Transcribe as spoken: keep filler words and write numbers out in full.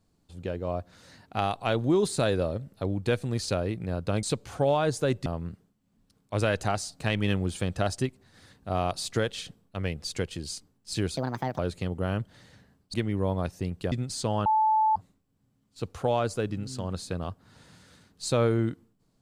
gay guy. Uh, I will say, though, I will definitely say, now don't surprise they did. Um, Isaiah Tass came in and was fantastic. Uh, Stretch, I mean, Stretch is seriously one of my favourite players, Campbell Graham. Don't get me wrong, I think uh, didn't sign. Surprised they didn't mm. sign a centre. So